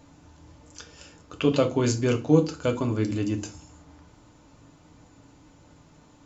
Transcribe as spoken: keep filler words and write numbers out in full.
кто такой сберкот как он выглядит